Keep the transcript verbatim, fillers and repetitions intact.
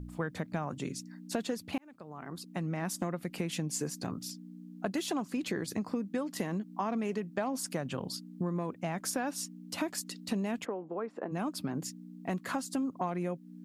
software technologies, such as panic alarms and mass notification systems. Additional features include built-in automated bell schedules, remote access, text-to-natural voice announcements, and custom audio